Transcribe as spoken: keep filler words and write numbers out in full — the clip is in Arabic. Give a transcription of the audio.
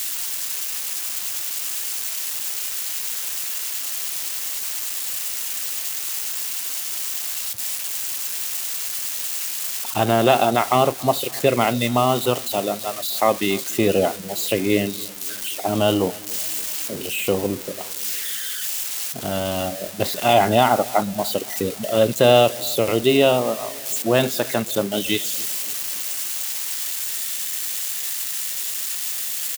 أنا لا أنا عارف مصر كثير مع إني ما زرتها لأن أنا أصحابي كثير يعني مصريين في العمل والشغل ف... بس يعني أعرف عن مصر كثير. أنت في السعودية وين سكنت لما جيت؟